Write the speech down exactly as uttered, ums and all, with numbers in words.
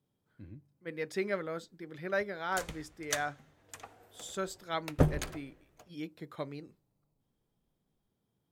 Mm-hmm. Men jeg tænker vel også, det er vel heller ikke rart, hvis det er så stramt, at det, I ikke kan komme ind.